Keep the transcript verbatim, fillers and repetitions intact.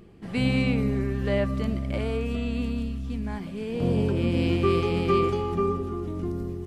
Beer left an ache in my head.